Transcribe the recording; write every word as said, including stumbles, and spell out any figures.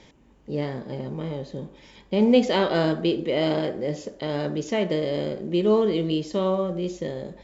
ya ya mine also then next uh uh be~ uh there's uh beside the below we saw this uh